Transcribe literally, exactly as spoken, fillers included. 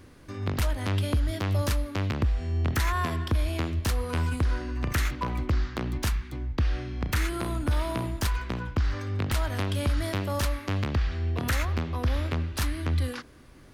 What I came here for, I came for you. You know what I came here for.